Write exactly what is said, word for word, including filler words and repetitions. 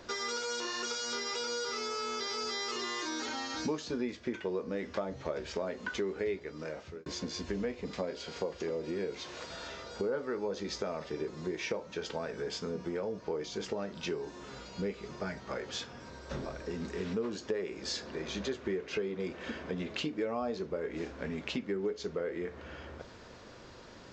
Most of these people that make bagpipes, like Joe Hagan there for instance, has been making pipes for forty odd years. Wherever it was he started, it would be a shop just like this, and there'd be old boys just like Joe making bagpipes. In, in those days, you should just be a trainee, and you keep your eyes about you, and you keep your wits about you.